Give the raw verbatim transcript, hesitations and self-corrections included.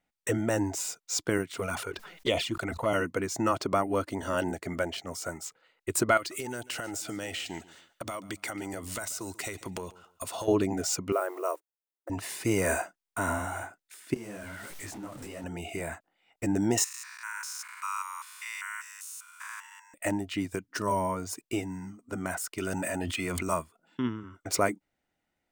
immense spiritual effort. Yes, you can acquire it, but it's not about working hard in a conventional sense. It's about inner transformation, about becoming a vessel capable of holding the sublime love. And fear, ah, uh, fear is not the enemy here. In the midst of energy that draws in the masculine energy of love. Hmm. It's like